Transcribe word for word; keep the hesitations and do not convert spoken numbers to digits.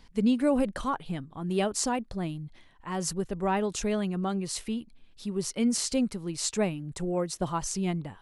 The Negro had caught him on the outside plane, as with the bridle trailing among his feet, he was instinctively straying towards the hacienda.